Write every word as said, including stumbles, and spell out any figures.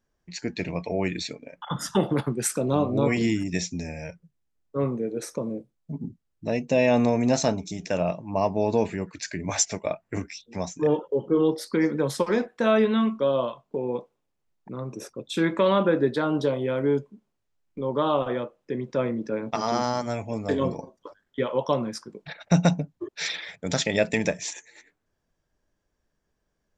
作ってる方多いですよね。あ、そうなんですか。な、な、多いですね。なんでですかね。大体あの、皆さんに聞いたら、麻婆豆腐よく作りますとか、よく聞きますね。もう僕も作り、でもそれってああいうなんか、こう、なんですか、中華鍋でじゃんじゃんやるのがやってみたいみたいなことっあー、なるほど、なてなんか、るほど。いや、わかんないですけど。でも確かにやってみたいです。